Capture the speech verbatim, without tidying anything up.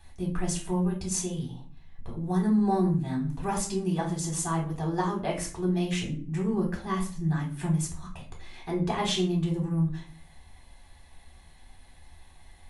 They pressed forward to see, but one among them, thrusting the others aside with a loud exclamation, drew a clasp knife from his pocket, and dashing into the room,